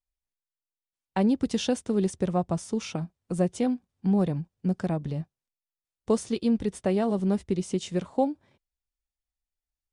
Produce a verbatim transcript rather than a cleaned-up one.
Они путешествовали сперва по суше, затем морем, на корабле. После им предстояло вновь пересечь верхом